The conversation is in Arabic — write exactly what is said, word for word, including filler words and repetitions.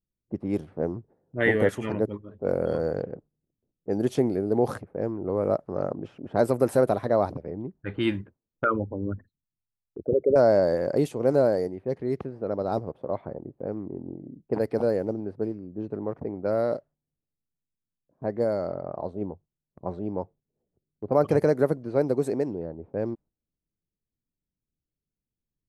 كتير، فاهم؟ ايوه ممكن ايوه اشوف فاهمك حاجات والله. انريتشنج لمخي، فاهم؟ اللي هو لا، انا مش مش عايز افضل ثابت على حاجه واحده، فاهمني؟ اكيد فاهمك والله. وكده كده اي شغلانه يعني فيها كرييتيفز انا بدعمها بصراحه، يعني فاهم؟ يعني كده كده يعني انا بالنسبه لي الديجيتال ماركتنج ده حاجه عظيمه، عظيمه. وطبعا كده كده الجرافيك ديزاين ده جزء منه، يعني فاهم؟